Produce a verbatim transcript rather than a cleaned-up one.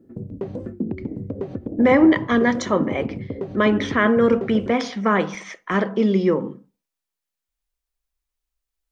Mewn anatomeg, mae'n rhan o'r bibell faith a'r iliwm.